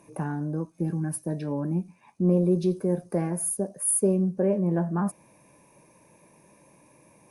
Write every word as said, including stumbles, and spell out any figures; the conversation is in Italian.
aspettando per una stagione nell'Egittertes sempre nella massima